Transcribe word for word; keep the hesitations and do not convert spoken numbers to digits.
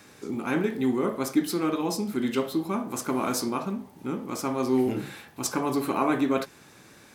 Ein Einblick, New Work, was gibt es so da draußen für die Jobsucher? Was kann man alles so machen? Ne? Was haben wir so, mhm. was kann man so für Arbeitgeber